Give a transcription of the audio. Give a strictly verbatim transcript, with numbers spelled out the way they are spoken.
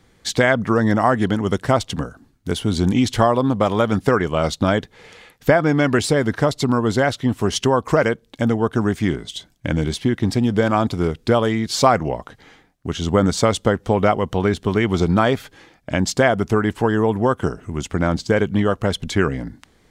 stabbed during an argument with a customer. This was in East Harlem about eleven thirty last night. Family members say the customer was asking for store credit and the worker refused. And the dispute continued then onto the deli sidewalk, which is when the suspect pulled out what police believe was a knife and stabbed the thirty-four-year-old worker, who was pronounced dead at New York Presbyterian.